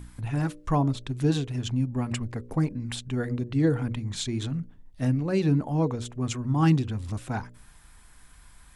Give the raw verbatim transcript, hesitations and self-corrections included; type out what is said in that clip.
and have promised to visit his New Brunswick acquaintance during the deer hunting season, and late in August was reminded of the fact.